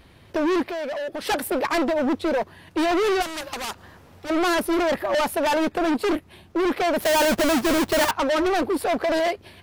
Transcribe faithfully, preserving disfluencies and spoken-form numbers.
wiilkayga oo shakhsi gacanta ugu jiro iyo wiil la madaba ilmaha sirarka waa sagaal iyo toban jir wiilkayga sagaal iyo toban jir jira aqoon niman ku soo kariyay